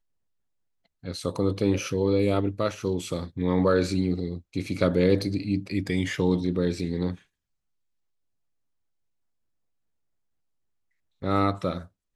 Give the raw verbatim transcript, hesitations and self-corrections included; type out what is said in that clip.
É só quando tem show, daí abre pra show só. Não é um barzinho que fica aberto e, e tem show de barzinho, né? Ah, tá.